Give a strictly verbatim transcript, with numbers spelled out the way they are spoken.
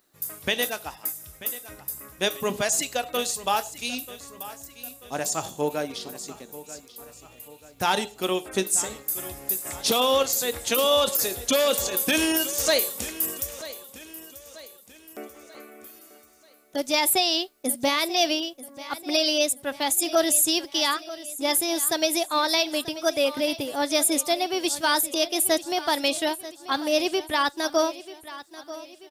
मैंने क्या कहा, मैं प्रोफेसी करता हूं इस बात की और ऐसा होगा यीशु मसीह के नाम। तारीफ करो फिर से, जोर से जोर से जोर से दिल से। तो जैसे ही इस बहन ने भी अपने लिए इस प्रोफेसी को रिसीव किया, जैसे उस समय से ऑनलाइन मीटिंग को देख रही थी और जैसे सिस्टर ने भी विश्वास किया कि सच में परमेश्वर अब मेरी भी प्रार्थना को